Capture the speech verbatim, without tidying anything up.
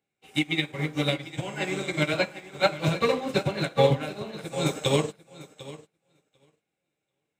Y miren, por ejemplo, la visón, a mí lo que me agrada es que o sea, todo el mundo se pone la cobra, todo el mundo se pone doctor,